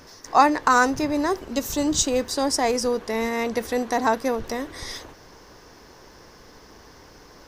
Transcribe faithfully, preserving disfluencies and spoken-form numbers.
और आम के भी ना डिफरेंट शेप्स और साइज़ होते हैं, डिफरेंट तरह के होते हैं।